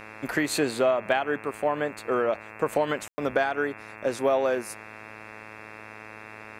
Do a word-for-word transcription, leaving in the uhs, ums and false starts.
increases uh, battery performance or uh, performance from the battery, as well as